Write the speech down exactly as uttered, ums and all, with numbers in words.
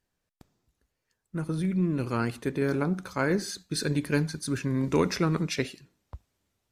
Nach Süden reichte der Landkreis bis an die Grenze zwischen Deutschland und Tschechien.